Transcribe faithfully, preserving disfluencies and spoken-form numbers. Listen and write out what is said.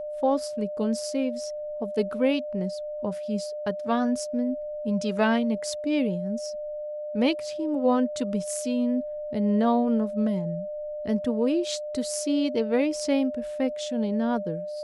falsely conceives of the greatness of his advancement in divine experience, makes him want to be seen and known of men, and to wish to see the very same perfection in others.